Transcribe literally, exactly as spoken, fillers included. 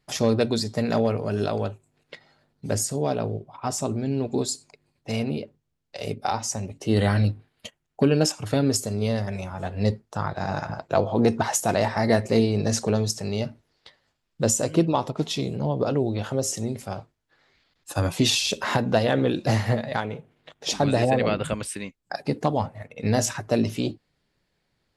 مش هو ده الجزء التاني الأول ولا الأول؟ بس هو لو حصل منه جزء تاني هيبقى أحسن بكتير يعني. كل الناس حرفيا مستنياه يعني، على النت، على لو جيت بحثت على أي حاجة هتلاقي الناس كلها مستنياه. بس أكيد ما أعتقدش إن هو بقاله يجي خمس سنين، ف... فما فيش حد هيعمل يعني مفيش حد جزء تاني بعد هيعمل. خمس سنين؟ أكيد طبعا، يعني الناس حتى اللي فيه